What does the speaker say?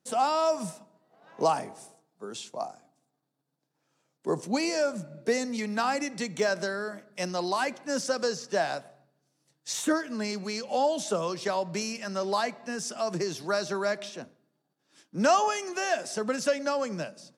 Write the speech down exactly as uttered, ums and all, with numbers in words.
of life. Verse five. For if we have been united together in the likeness of his death, certainly we also shall be in the likeness of his resurrection. Knowing this, everybody say knowing this.